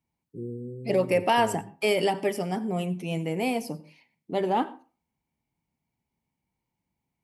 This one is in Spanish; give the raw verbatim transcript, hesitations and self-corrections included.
Pero ¿qué Mm, ok. pasa? Eh, las personas no entienden eso, ¿verdad?